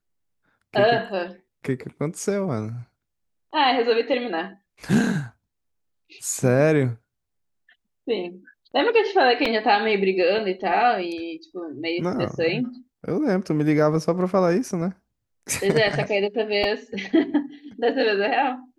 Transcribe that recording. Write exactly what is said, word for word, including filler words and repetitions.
Que que, Aham. que que aconteceu, mano? Ah, resolvi terminar. Sério? Sim. Lembra que eu te falei que a gente já tava meio brigando e tal, e, tipo, meio Não, estressante? eu lembro, tu me ligava só pra falar isso, né? Pois é, só que aí dessa vez. Dessa vez é real.